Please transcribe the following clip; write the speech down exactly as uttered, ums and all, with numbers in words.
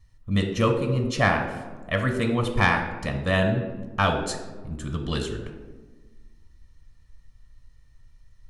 Amid joking and chaff, everything was packed and then out into the blizzard.